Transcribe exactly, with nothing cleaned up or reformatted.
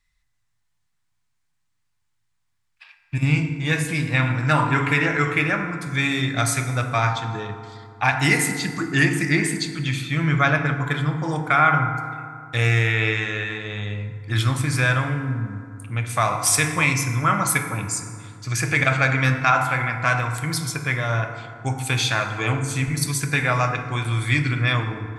Sim, e assim, é, não, eu queria, eu queria muito ver a segunda parte dele. Ah, esse tipo, esse, esse tipo de filme vale a pena, porque eles não colocaram, é, eles não fizeram, como é que fala? Sequência, não é uma sequência. Se você pegar fragmentado, fragmentado é um filme, se você pegar corpo fechado é um filme, se você pegar lá depois o vidro, né, o